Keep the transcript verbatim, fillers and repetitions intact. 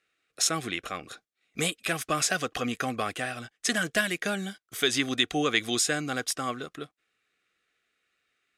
sans vous les prendre. Mais quand vous pensez à votre premier compte bancaire, tu sais, dans le temps à l'école, là, vous faisiez vos dépôts avec vos scènes dans la petite enveloppe, là.